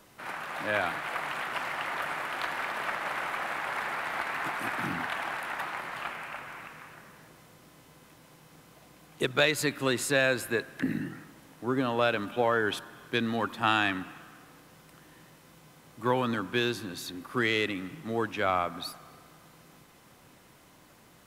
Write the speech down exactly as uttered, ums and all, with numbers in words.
Yeah. It basically says that we're going to let employers spend more time growing their business and creating more jobs